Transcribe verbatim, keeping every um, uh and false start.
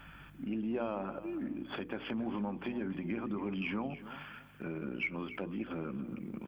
Il y a, ça a été assez mouvementé, il y a eu des guerres de religion, euh, je n'ose pas dire... Euh,